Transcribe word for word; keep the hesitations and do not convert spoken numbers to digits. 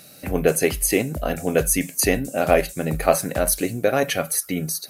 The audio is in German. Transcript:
hundertsechzehn hundertsiebzehn erreicht man den kassenärztlichen Bereitschaftsdienst.